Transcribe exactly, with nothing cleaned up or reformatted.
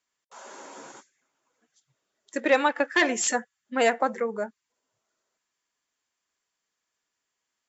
Ты прямо как Алиса, моя подруга.